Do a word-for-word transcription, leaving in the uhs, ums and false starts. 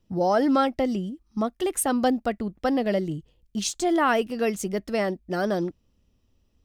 ವಾಲ್ಮಾರ್ಟಲ್ಲಿ ಮಕ್ಳಿಗ್ ಸಂಬಂಧಪಟ್ ಉತ್ಪನ್ನಗಳಲ್ಲಿ ಇಷ್ಟೆಲ್ಲ ಆಯ್ಕೆಗಳ್ ಸಿಗತ್ವೆ ಅಂತ ನಾನ್ ಅನ್ಕೊಂಡಿರ್ಲಿಲ್ಲ.